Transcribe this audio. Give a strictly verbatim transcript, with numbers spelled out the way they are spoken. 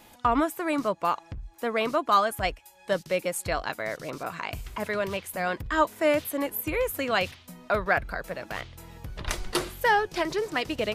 Almost the Rainbow Ball. The Rainbow Ball is like the biggest deal ever at Rainbow High. Everyone makes their own outfits, and it's seriously like a red carpet event. So tensions might be getting